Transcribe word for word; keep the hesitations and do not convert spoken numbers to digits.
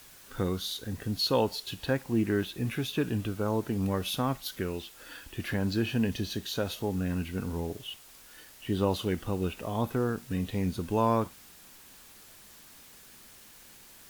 posts and consults to tech leaders interested in developing more soft skills to transition into successful management roles. She is also a published author, maintains a blog,